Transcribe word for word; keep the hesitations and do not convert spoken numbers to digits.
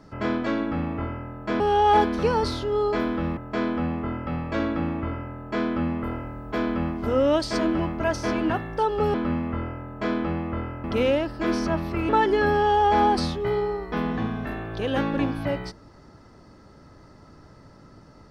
Δώσε-μου πράσινα απ' τα μάτια και χρυσαφή μαλλιά σου και έλα πριν φέξει